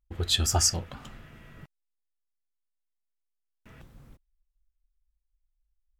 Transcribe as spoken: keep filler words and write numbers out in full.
心地よさそう。